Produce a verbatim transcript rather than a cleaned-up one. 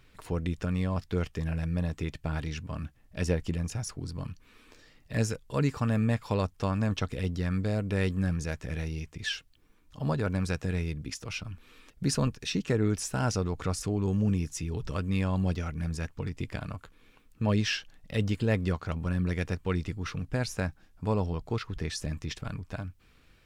fordítania a történelem menetét Párizsban, ezerkilencszázhúszban. Ez alighanem meghaladta nem csak egy ember, de egy nemzet erejét is. A magyar nemzet erejét biztosan. Viszont sikerült századokra szóló muníciót adnia a magyar nemzetpolitikának. Ma is egyik leggyakrabban emlegetett politikusunk persze, valahol Kossuth és Szent István után.